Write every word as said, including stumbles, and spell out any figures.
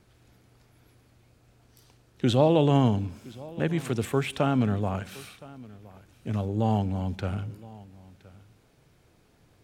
who's all alone, maybe for the first time in her life, in a long, long time.